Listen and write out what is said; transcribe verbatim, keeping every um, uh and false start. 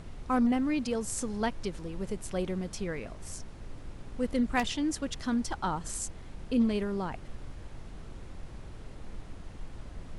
Our memory deals selectively with its later materials, with impressions which come to us in later life.